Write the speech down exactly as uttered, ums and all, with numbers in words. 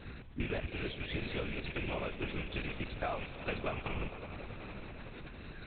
Diverses associacions espanyoles d'ajuntaments fiscals es van pronunciar.